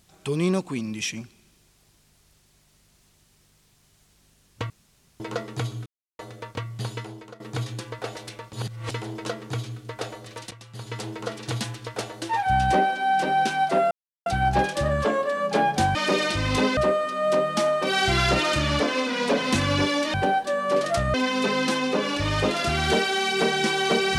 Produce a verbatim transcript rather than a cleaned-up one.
Tonino quindici.